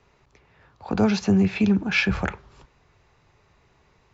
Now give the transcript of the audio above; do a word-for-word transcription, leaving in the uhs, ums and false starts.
художественный фильм шифр